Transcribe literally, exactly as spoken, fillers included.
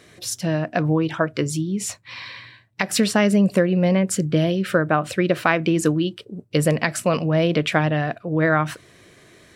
to avoid heart disease. Exercising thirty minutes a day for about three to five days a week is an excellent way to try to wear off